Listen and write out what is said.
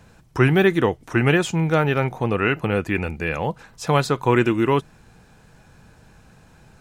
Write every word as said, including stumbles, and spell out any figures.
불멸의 기록, 불멸의 순간이라는 코너를 보내드렸는데요. 생활 속 거리두기로